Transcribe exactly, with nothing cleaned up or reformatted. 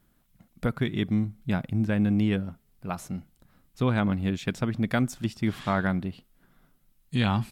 Böcke eben ja in seine Nähe lassen. So, Hermann Hirsch, jetzt habe ich eine ganz wichtige Frage an dich. Ja.